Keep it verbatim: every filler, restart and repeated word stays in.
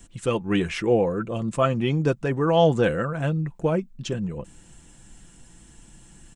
He felt reassured on finding that they were all there and quite genuine.